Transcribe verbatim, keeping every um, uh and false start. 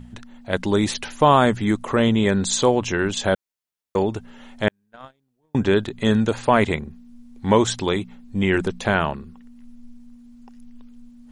At least five Ukrainian soldiers have been killed and nine wounded in the fighting, mostly near the town.